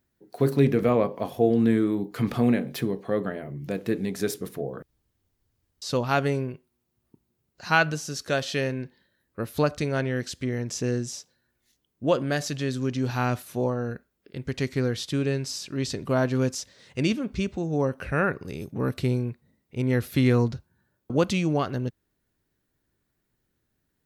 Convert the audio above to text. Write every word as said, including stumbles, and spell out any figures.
quickly develop a whole new component to a program that didn't exist before. So having had this discussion, reflecting on your experiences, what messages would you have for, in particular, students, recent graduates, and even people who are currently working in your field? What do you want them to